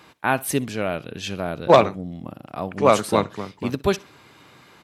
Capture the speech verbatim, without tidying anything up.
há de sempre gerar, gerar claro. alguma, algum claro, discussão. Claro, claro, claro. E depois,